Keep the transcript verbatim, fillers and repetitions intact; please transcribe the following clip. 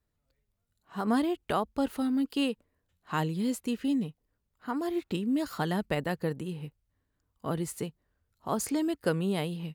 ہمارے top performer کے حالیہ استعفے نے ہماری ٹیم میں خلا پیدا کر دی ہے اور اس سے حوصلے میں کمی آئی ہے۔